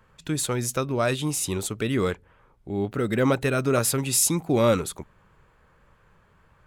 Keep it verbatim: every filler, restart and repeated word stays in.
instituições estaduais de ensino superior. O programa terá duração de cinco anos, com